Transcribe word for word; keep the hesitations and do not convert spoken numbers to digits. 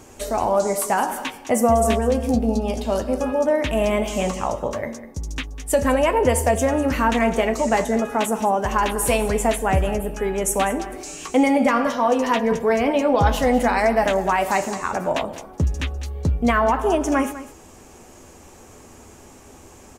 for all of your stuff, as well as a really convenient toilet paper holder and hand towel holder. So coming out of this bedroom, you have an identical bedroom across the hall that has the same recessed lighting as the previous one. And then down the hall, you have your brand new washer and dryer that are Wi-Fi compatible. Now walking into my